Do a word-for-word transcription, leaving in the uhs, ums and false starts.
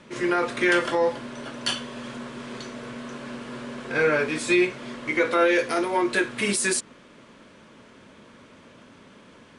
if you're not careful. Alright, you see, we got our unwanted pieces.